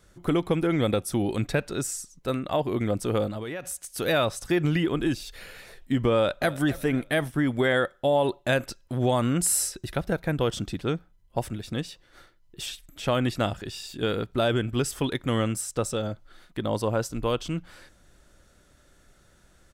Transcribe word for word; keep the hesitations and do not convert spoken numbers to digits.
Luke kommt irgendwann dazu und Ted ist dann auch irgendwann zu hören. Aber jetzt zuerst reden Lee und ich über Everything, Everywhere, All at Once. Ich glaube, der hat keinen deutschen Titel. Hoffentlich nicht. Ich schaue nicht nach. Ich äh, bleibe in blissful ignorance, dass er genauso heißt im Deutschen.